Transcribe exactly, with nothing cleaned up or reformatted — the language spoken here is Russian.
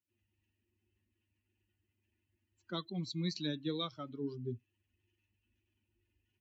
В каком смысле о делах, о дружбе?